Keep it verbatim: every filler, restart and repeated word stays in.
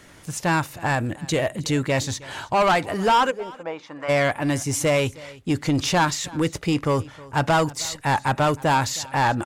The staff um, do, do get it. All right, a lot of information there, and as you say, you can chat with people about uh, about that um,